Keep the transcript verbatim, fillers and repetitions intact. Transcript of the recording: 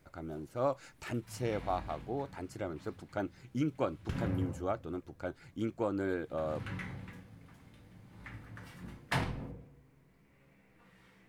하면서 단체화하고 단체라면서 북한 인권, 북한 민주화 또는 북한 인권을 어,